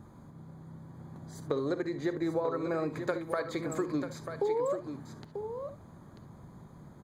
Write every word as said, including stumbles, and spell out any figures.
Splibbity jibbity watermelon, Kentucky Fried Chicken, Fruit Loops. Chicken Fruit Loops.